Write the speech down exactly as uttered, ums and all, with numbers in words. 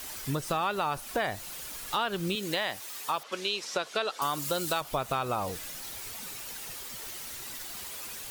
मिसाल आस्तै हर म्हीने अपनी सकल आमदन दा पता लाओ।